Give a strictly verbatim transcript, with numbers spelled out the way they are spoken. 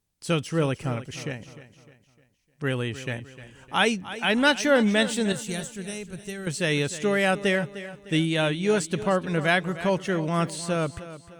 So it's really so it's kind really of a shame. shame. Really a shame. I, I'm not sure I mentioned this yesterday, but there is a, a story out there. The uh, U S Department of Agriculture wants uh,